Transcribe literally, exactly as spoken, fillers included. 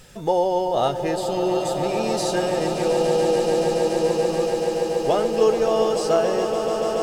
Amo a Jesús mi Señor, cuán gloriosa es